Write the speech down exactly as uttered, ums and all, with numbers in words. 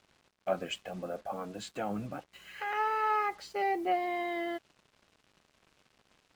Others stumbled upon the stone by accident.